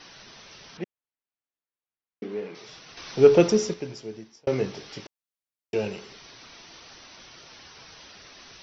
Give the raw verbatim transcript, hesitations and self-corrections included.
Rings. The participants were determined to complete the journey.